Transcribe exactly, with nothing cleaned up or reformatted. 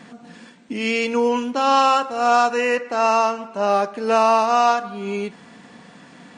inundada de tanta claridad.